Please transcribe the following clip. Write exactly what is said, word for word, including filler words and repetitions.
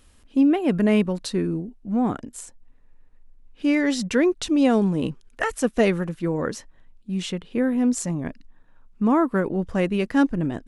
He may have been able to once. "Here's Drink to Me Only. That's a favorite of yours. You should hear him sing it. Margaret will play the accompaniment."